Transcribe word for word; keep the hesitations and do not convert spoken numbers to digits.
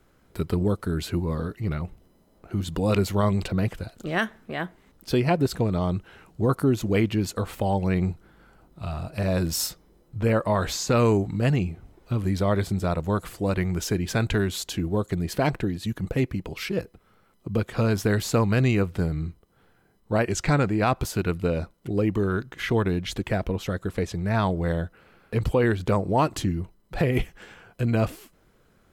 the, the workers who are, you know, whose blood is wrung to make that. Yeah, yeah. So you have this going on. Workers' wages are falling uh, as there are so many of these artisans out of work flooding the city centers to work in these factories. You can pay people shit because there's so many of them, right? It's kind of the opposite of the labor shortage the capital strike are facing now, where employers don't want to pay enough